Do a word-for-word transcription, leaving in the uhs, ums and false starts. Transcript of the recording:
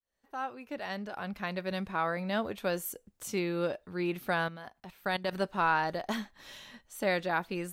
Thought we could end on kind of an empowering note, which was to read from a friend of the pod, Sarah Jaffe's